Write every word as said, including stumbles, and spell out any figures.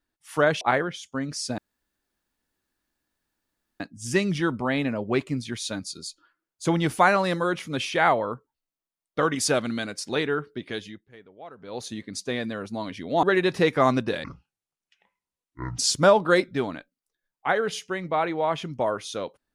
fresh Irish Spring scent zings your brain and awakens your senses. So when you finally emerge from the shower thirty-seven minutes later, because you pay the water bill so you can stay in there as long as you want, ready to take on the day. Smell great doing it. Irish Spring Body Wash and Bar Soap.